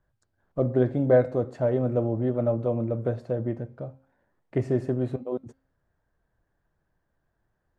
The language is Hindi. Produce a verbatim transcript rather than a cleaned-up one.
और ब्रेकिंग बैड तो अच्छा ही, मतलब वो भी वन ऑफ द मतलब बेस्ट है अभी तक का, किसी से भी सुनो।